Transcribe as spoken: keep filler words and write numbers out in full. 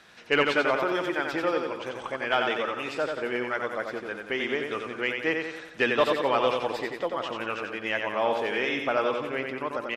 El Observatorio Financiero del Consejo General de Economistas prevé una contracción del P I B en dos mil veinte del doce coma dos por ciento, más o menos en línea con la O C D E, y para dos mil veintiuno también